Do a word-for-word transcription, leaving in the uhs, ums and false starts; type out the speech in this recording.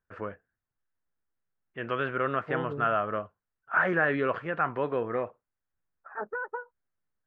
fue. Y entonces, bro, no hacíamos Joder. nada, bro. Ay, la de biología tampoco, bro.